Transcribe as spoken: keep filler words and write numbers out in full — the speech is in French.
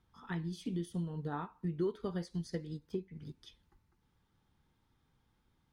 À l'issue de son mandat, eut d'autres responsabilités publiques.